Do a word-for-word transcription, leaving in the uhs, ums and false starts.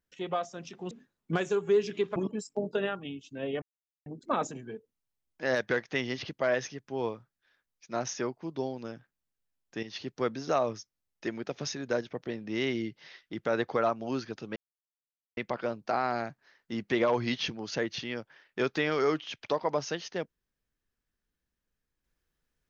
fiquei bastante... Mas eu vejo que muito espontaneamente, né? E é muito massa de ver. É, pior que tem gente que parece que, pô, nasceu com o dom, né? Tem gente que, pô, é bizarro. Tem muita facilidade pra aprender e, e pra decorar a música também, pra cantar e pegar o ritmo certinho. Eu tenho, eu tipo, toco há bastante tempo